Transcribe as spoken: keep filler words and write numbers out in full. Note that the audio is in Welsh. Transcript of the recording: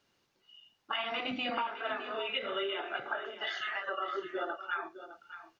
Mae'n mynd i ymarfer am flwyddyn o leia pan dwi'n dechrau meddwl am lwyddiant y pnawn.